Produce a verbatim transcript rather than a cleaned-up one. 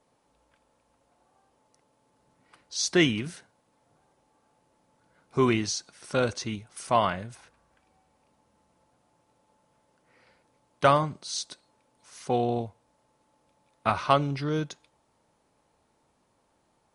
Steve, who is thirty-five, danced for a hundred